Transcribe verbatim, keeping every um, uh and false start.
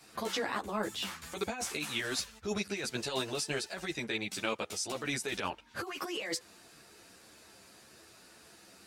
culture at large. For the past eight years, Who Weekly has been telling listeners everything they need to know about the celebrities they don't. Who Weekly airs